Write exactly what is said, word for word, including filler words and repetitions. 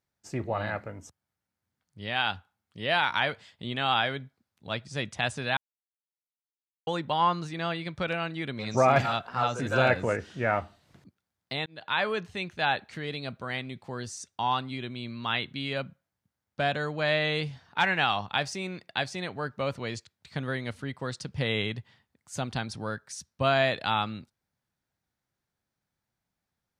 see what happens. Yeah. Yeah. I, you know, I would like to say test it out. Fully bombs, you know, you can put it on Udemy and right. see how, how it exactly. does. Yeah. And I would think that creating a brand new course on Udemy might be a better way. I don't know. I've seen I've seen it work both ways. Converting a free course to paid sometimes works, but um,